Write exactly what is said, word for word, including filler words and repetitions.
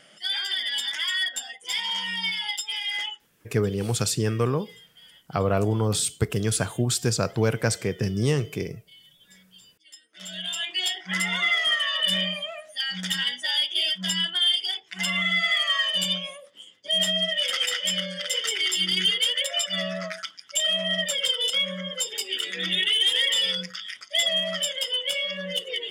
Que veníamos haciéndolo, habrá algunos pequeños ajustes a tuercas que tenían que